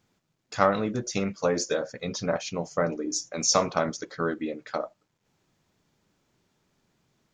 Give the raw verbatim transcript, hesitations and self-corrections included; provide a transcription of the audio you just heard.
Currently the team plays there for international friendlies and sometimes the Caribbean Cup.